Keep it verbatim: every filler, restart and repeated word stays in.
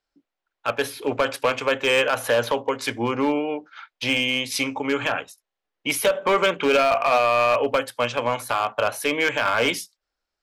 a pessoa, o participante vai ter acesso ao Porto Seguro de cinco mil reais. E se porventura a, o participante avançar para cem mil reais,